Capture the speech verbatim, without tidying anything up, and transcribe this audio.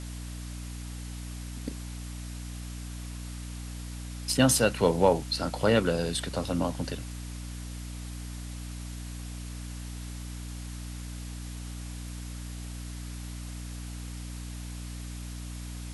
Tiens, c'est à toi. Waouh, c'est incroyable euh, ce que tu es en train de me raconter là.